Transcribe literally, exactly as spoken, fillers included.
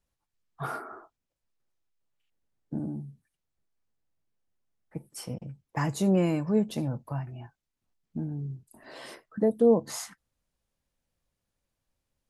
음, 그치. 나중에 후유증이 올 거 아니야. 음, 그래도,